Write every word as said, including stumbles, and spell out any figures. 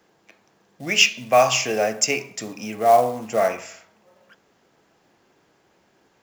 which bus should I take to Irau Drive